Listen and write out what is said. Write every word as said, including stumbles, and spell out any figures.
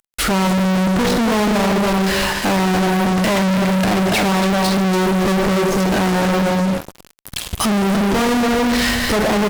from personal level, uh, and I try to focus uh, on employment, but at the